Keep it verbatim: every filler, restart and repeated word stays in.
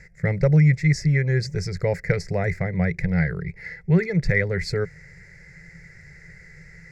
From W G C U News, this is Gulf Coast Life. I'm Mike Canary. William Taylor served